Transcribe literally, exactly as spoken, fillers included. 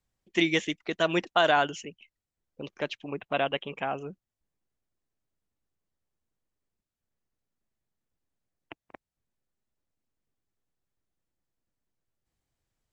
intriga, assim, porque tá muito parado, assim. Quando fica, tipo, muito parado aqui em casa.